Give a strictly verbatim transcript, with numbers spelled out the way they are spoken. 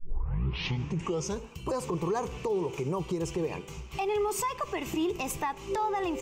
En tu casa puedas controlar todo lo que no quieres que vean. En el Mosaico Perfil está toda la información